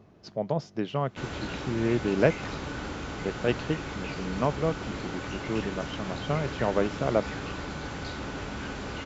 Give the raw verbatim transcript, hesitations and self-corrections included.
Cependant, c'est des gens à qui tu écrivais des lettres, des lettres écrites, tu mettais une enveloppe, tu mettais des photos, des machins, machins, et tu envoyais ça à la